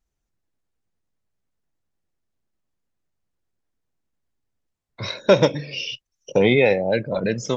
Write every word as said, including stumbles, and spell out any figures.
सही है यार, गार्डन तो